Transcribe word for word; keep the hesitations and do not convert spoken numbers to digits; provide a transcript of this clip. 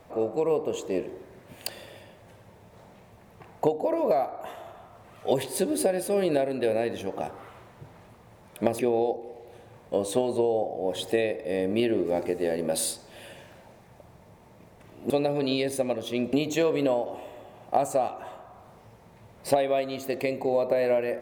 起ころうとしている。心が押しつぶされそうになるんではないでしょうか。まあ、今日を想像してみるわけであります。そんなふうにイエス様の日曜日の朝、幸いにして健康を与えられ、